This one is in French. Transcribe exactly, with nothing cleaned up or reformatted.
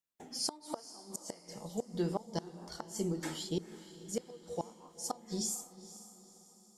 cent soixante-sept route de Vendin, tracé modifié, zéro trois, cent dix.